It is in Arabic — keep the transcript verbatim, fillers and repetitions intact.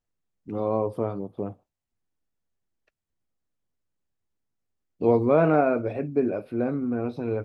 اه فاهمك فاهم. والله انا بحب الافلام مثلا